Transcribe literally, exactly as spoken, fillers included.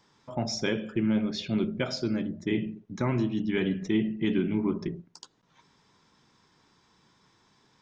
Français prime la notion de personnalité, d'individualité et de nouveauté.